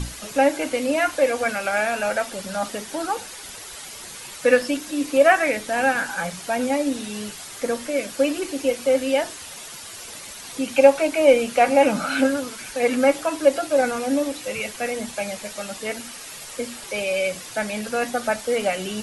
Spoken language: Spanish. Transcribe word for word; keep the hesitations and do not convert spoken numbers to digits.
plan que tenía, pero bueno, a la hora, a la hora pues no se pudo. Pero sí quisiera regresar a, a España y creo que fue diecisiete días y creo que hay que dedicarle a lo mejor el mes completo, pero no me gustaría estar en España, o sea, conocer este también toda esta parte de Galicia